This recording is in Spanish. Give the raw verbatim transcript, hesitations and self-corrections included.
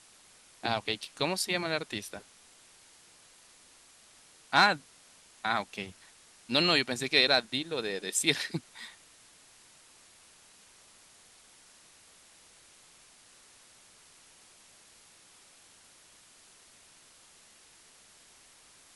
Ah, ok. ¿Cómo se llama el artista? Ah, ah, ok. No, no, yo pensé que era Dilo de decir.